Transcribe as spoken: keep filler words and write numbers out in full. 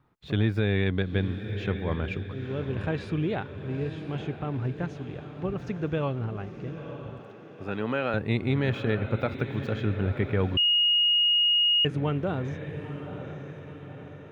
שלי זה בין שבוע מהשוק. ולך יש סוליה, ויש מה שפעם הייתה סוליה. בואו נפסיק לדבר על הנעליים, כן? אז אני אומר, אם יש, פתחת קבוצה של מלקקי אוגוסט. As one does,